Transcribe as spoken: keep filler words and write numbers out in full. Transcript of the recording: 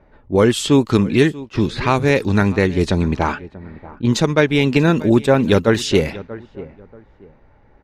월수금일 주 사 회 운항될 예정입니다. 인천발 비행기는 오전 여덟 시에